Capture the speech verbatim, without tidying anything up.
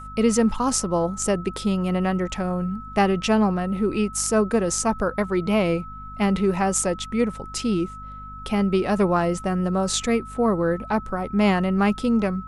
"It is impossible," said the king in an undertone, "that a gentleman who eats so good a supper every day, and who has such beautiful teeth, can be otherwise than the most straightforward, upright man in my kingdom."